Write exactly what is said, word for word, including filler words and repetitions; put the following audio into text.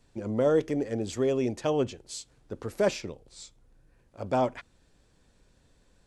American and Israeli intelligence, the professionals, about